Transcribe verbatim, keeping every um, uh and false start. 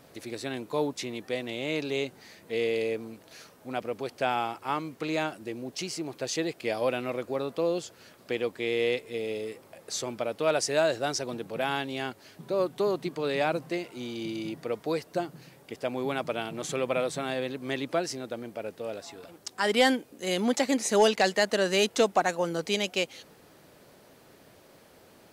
Certificación en coaching y P N L, eh, una propuesta amplia de muchísimos talleres que ahora no recuerdo todos, pero que eh, son para todas las edades, danza contemporánea, todo, todo tipo de arte y propuesta que está muy buena para no solo para la zona de Melipal, sino también para toda la ciudad. Adrián, eh, mucha gente se vuelca al teatro, de hecho, para cuando tiene que